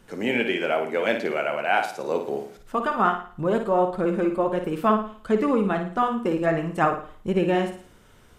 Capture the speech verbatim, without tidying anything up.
community that I would go into, and I would ask the local. 霍金話：每一個佢去過嘅地方，佢都會問當地嘅領袖：你哋嘅